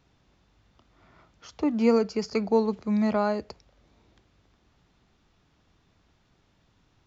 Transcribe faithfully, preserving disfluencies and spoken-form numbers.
что делать если голубь умирает